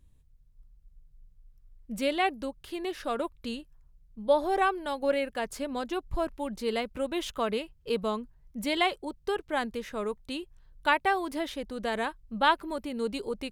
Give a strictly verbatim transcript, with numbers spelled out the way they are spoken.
জেলার দক্ষিণে সড়কটি বহরামনগরের কাছে মজঃফরপুর জেলায় প্রবেশ করে এবং জেলায় উত্তর প্রান্তে সড়কটি কাটাউঝা সেতু দ্বারা বাঘমতী নদী অতিক্রম করে।